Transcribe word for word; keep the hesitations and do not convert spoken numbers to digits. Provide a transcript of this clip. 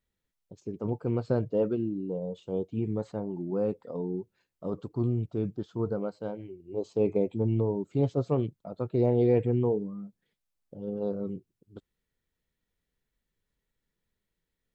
بس انت ممكن مثلا تقابل شياطين مثلا جواك، او او تكون طيب سودا مثلا، ناس رجعت منه، في ناس اصلا اعتقد يعني رجعت منه. آه،